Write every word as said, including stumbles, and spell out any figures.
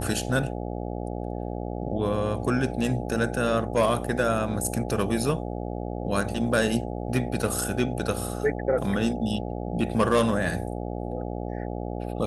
بروفيشنال، وكل اتنين تلاتة أربعة كده ماسكين ترابيزة وقاعدين بقى ايه، دب طخ دب طخ، فكرة. عمالين ي- بيتمرنوا يعني.